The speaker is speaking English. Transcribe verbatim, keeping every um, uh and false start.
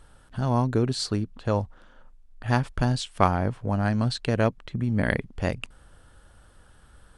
How I'll go to sleep till half past five, when I must get up to be married, Peg.